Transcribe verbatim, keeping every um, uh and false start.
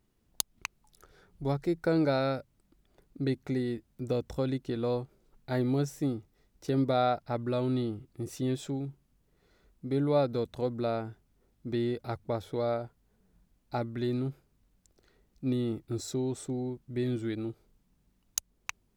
Buaki kanga bekle dot likelo ai mesi tiemba ablani nsiesu belua dot bla be akpasua ablenu ni nsoso be nzuenu.